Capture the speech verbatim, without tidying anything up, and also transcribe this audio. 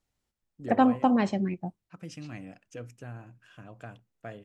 เดี๋ก็ต้องยวไว้ต้องมาเชียงใหม่ก่อนถ้าไปเชียงใหม่อ่ะจะจะหาโอกาสไป